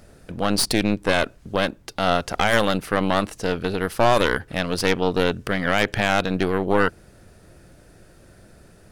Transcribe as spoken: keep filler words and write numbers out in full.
One student that went uh, to Ireland for a month to visit her father and was able to bring her iPad and do her work.